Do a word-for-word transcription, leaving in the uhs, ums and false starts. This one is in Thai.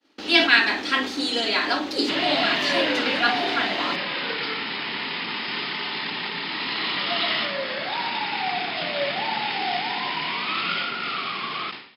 เรียกมาแบบทันทีเลยอะแล้วกี่ชั่วโมงอะใครจะไปทำให้ทันวะ